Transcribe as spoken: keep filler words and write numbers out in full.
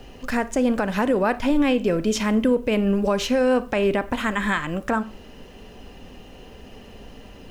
ค่ะใจเย็นก่อนนะคะหรือว่าถ้ายังไงเดี๋ยวดิฉันดูเป็นวอเชอร์ไปรับประทานอาหารกลาง